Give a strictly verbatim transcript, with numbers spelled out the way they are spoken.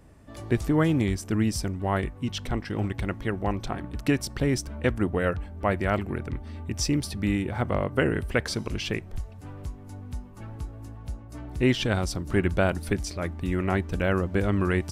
Lithuania is the reason why each country only can appear one time. It gets placed everywhere by the algorithm. It seems to be have a very flexible shape. Asia has some pretty bad fits like the United Arab Emirates,